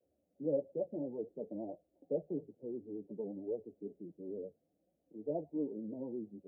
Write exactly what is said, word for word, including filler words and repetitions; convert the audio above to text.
Yeah, it's definitely worth checking out, especially if the page is reasonable and the work is good for you. There's absolutely no reason to